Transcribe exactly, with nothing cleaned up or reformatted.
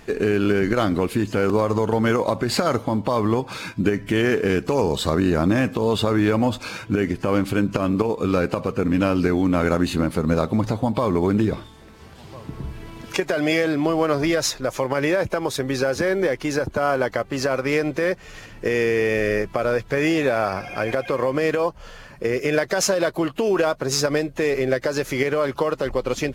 El gran golfista Eduardo Romero, a pesar, Juan Pablo, de que eh, todos sabían, eh, todos sabíamos de que estaba enfrentando la etapa terminal de una gravísima enfermedad. ¿Cómo está, Juan Pablo? Buen día. ¿Qué tal, Miguel? Muy buenos días. La formalidad, estamos en Villa Allende, aquí ya está la capilla ardiente eh, para despedir a, al Gato Romero. Eh, en la Casa de la Cultura, precisamente en la calle Figueroa Alcorta, el cuatrocientos